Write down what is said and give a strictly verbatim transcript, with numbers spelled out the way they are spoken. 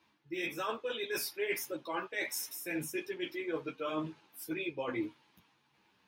The example illustrates the context sensitivity of the term "free body".